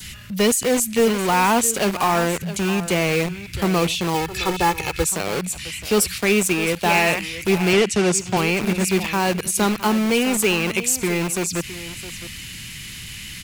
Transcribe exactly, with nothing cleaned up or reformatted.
This is the last of our D-Day promotional comeback episodes. It feels crazy that we've made it to this point because we've had some amazing experiences with